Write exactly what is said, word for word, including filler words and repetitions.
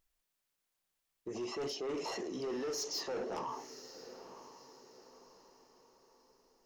Di takayt, yal ass ttfadeɣ.